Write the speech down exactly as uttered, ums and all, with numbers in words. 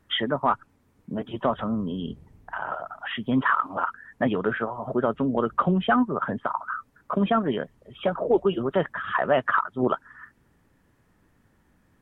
吃的话，那就造成你呃时间长了，那有的时候回到中国的空箱子很少了，空箱子也像货柜有时候在海外卡住了，